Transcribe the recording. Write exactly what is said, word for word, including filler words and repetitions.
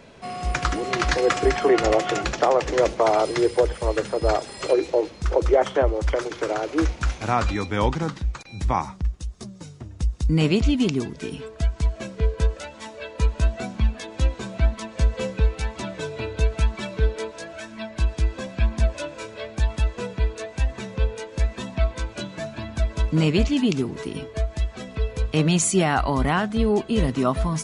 Smo već pričali na vašim talasima, pa nije potrebno da sada objašnjamo o čemu se radi. Radio Beograd dva. Nevidljivi ljudi. Nevidljivi ljudi. Emisija o radiju i radiofonskom